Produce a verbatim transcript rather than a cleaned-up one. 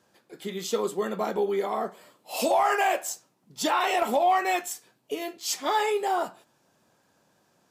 Can you show us where in the Bible we are? Hornets! Giant hornets in China!